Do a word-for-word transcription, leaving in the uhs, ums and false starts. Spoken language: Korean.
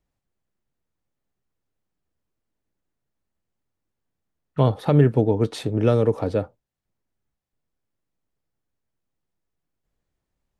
어, 삼 일 보고, 그렇지. 밀라노로 가자.